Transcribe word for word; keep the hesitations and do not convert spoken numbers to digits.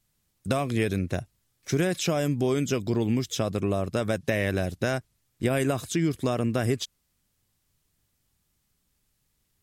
Dağ yerində, Kürək çayın boyunca qurulmuş çadırlarda və dəyələrdə, yaylaqçı yurtlarında heç